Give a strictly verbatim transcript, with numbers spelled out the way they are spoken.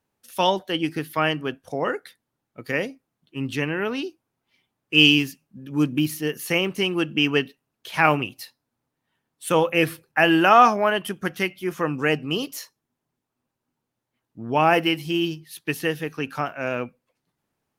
fault that you could find with pork, okay, in generally, is would be the same thing would be with cow meat. So if Allah wanted to protect you from red meat, why did he specifically uh,